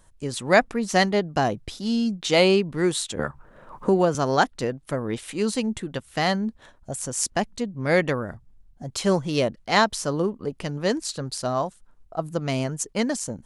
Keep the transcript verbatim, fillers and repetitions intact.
is represented by P J Brewster, who was elected for refusing to defend a suspected murderer until he had absolutely convinced himself of the man's innocence.